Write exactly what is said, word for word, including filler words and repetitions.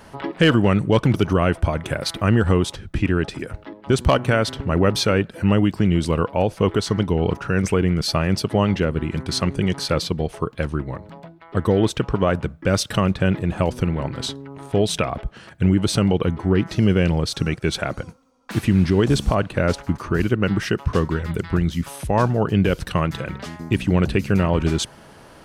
Hey everyone, welcome to the Drive Podcast. I'm your host, Peter Attia. This podcast, my website, and my weekly newsletter all focus on the goal of translating the science of longevity into something accessible for everyone. Our goal is to provide the best content in health and wellness, full stop, and we've assembled a great team of analysts to make this happen. If you enjoy this podcast, we've created a membership program that brings you far more in-depth content if you want to take your knowledge of this